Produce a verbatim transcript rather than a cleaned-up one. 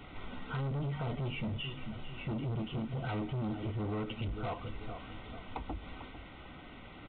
Under citations should indicate the item is a work in progress.